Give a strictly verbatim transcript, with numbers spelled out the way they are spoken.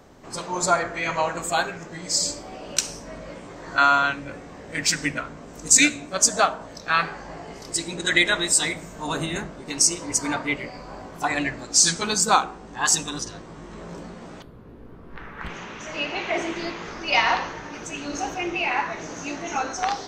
Suppose I pay amount of five hundred rupees and it should be done. See, that's it done. And checking to the database side over here, you can see it's been updated. five hundred bucks. Simple as that. As simple as that. So, let me present you the app. It's a user-friendly app. You can also